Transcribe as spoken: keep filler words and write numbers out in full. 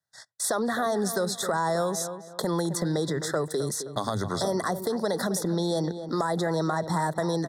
Sometimes those trials can lead to major trophies. A hundred percent. And I think when it comes to me and my journey and my path, I mean,